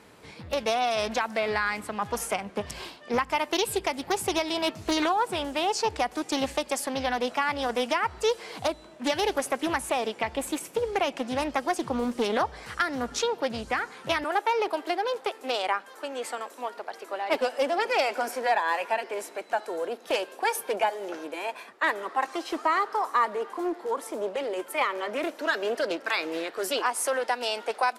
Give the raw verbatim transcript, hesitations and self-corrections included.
ed è già bella, insomma, possente. La caratteristica di queste galline pelose invece, che a tutti gli effetti assomigliano a dei cani o dei gatti, è di avere questa piuma serica che si sfibra e che diventa quasi come un pelo. Hanno cinque dita e hanno la pelle completamente nera, quindi sono molto particolari. Ecco, e dovete considerare, cari telespettatori, che queste galline hanno partecipato a dei concorsi di bellezza e hanno addirittura vinto dei premi, è così? Assolutamente, qua